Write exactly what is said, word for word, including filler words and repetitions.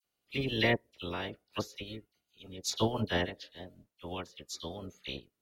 He let life proceed in its own direction towards its own fate.